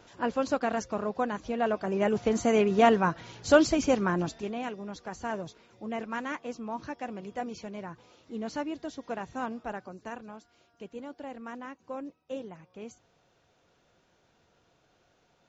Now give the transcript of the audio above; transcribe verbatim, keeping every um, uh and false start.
Alfonso Carrasco Rouco nació en la localidad lucense de Villalba. Son seis hermanos, tiene algunos casados. Una hermana es monja carmelita misionera y nos ha abierto su corazón para contarnos que tiene otra hermana con Ela, que es